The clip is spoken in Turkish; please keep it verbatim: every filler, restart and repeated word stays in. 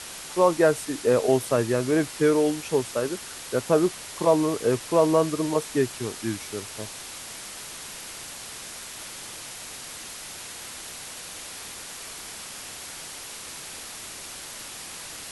kural gelsin e, olsaydı, yani böyle bir teori olmuş olsaydı, ya tabii kural, e, kurallandırılması gerekiyor diye düşünüyorum.